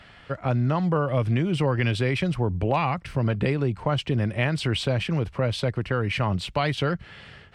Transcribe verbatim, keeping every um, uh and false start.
A number of news organizations were blocked from a daily question and answer session with Press Secretary Sean Spicer.